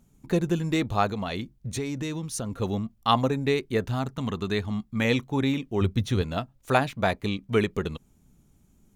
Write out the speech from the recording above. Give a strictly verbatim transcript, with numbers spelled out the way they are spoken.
കരുതലിന്റെ ഭാഗമായി ജയ്ദേവും സംഘവും അമറിന്റെ യഥാർത്ഥ മൃതദേഹം മേൽക്കൂരയിൽ ഒളിപ്പിച്ചുവെന്ന് ഫ്ലാഷ്ബാക്കിൽ വെളിപ്പെടുന്നു.